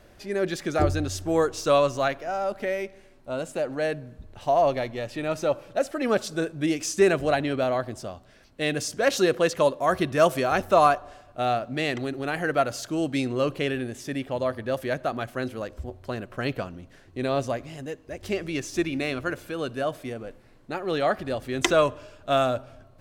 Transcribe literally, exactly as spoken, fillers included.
you know, just because I was into sports. So I was like, oh, okay, uh, that's that red hog, I guess, you know. So that's pretty much the, the extent of what I knew about Arkansas. And especially a place called Arkadelphia. I thought, uh, man, when, when I heard about a school being located in a city called Arkadelphia, I thought my friends were like playing a prank on me. You know, I was like, man, that, that can't be a city name. I've heard of Philadelphia, but not really Arkadelphia. And so uh,